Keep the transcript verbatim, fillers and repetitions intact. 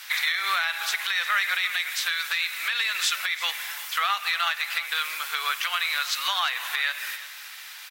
Thank you, and particularly a very good evening to the millions of people throughout the United Kingdom who are joining us live here